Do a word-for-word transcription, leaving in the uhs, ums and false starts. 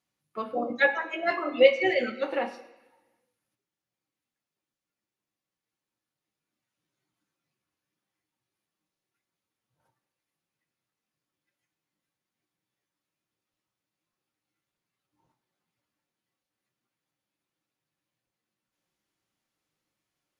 Pues fomentar también la convivencia de nosotras.